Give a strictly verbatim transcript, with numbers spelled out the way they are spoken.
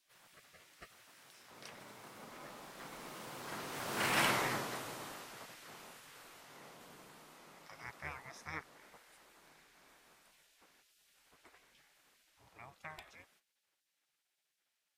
What the hell was that? No,